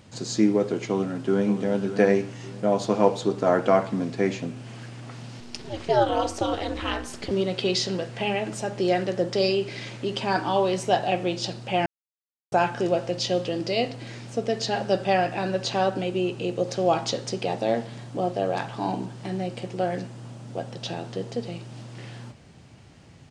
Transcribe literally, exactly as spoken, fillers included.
to see what their children are doing during the day. It also helps with our documentation. I feel it also enhanced communication with parents. At the end of the day, you can't always let every parent know exactly what the children did, so the, ch the parent and the child may be able to watch it together while they're at home, and they could learn what the child did today.